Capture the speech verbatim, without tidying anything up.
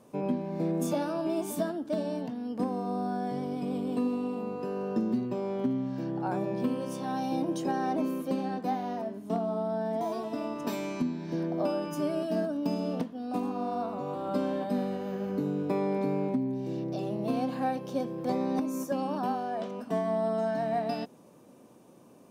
Tell me something, boy. Aren't you tired trying to fill that void? Or do you need more? Ain't it hard keeping it so hardcore?